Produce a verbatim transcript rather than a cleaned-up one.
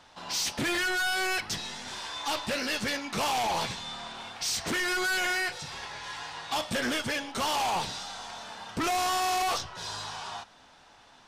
Spirit of the living God. Spirit of the living God. Blow.